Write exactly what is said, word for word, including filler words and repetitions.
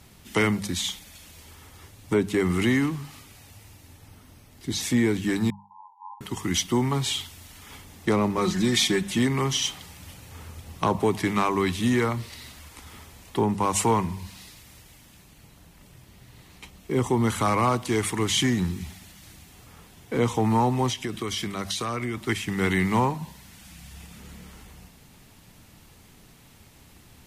Πέμπτης Δεκεμβρίου της Θείας Γεννήσεως του Χριστού μας, για να μας λύσει εκείνος από την αλογία των παθών. Έχουμε χαρά και ευφροσύνη, έχουμε όμως και το συναξάριο το χειμερινό,